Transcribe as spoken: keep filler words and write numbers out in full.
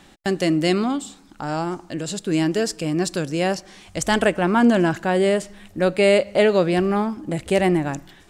Entendemos a los estudiantes que en estos días están reclamando en las calles lo que el Gobierno les quiere negar.